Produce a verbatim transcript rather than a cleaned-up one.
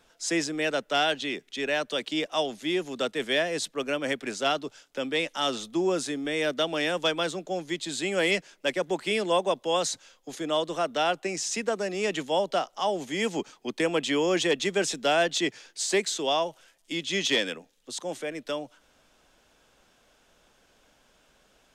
Seis e meia da tarde, direto aqui ao vivo da T V E. Esse programa é reprisado também às duas e meia da manhã. Vai mais um convitezinho aí. Daqui a pouquinho, logo após o final do Radar, tem Cidadania de volta ao vivo. O tema de hoje é diversidade sexual e de gênero. Você confere então